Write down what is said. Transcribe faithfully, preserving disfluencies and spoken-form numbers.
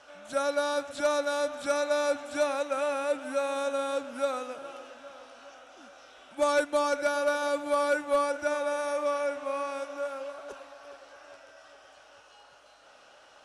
Canım canım canım canım canım canım. Vay madara vay madara vay madara.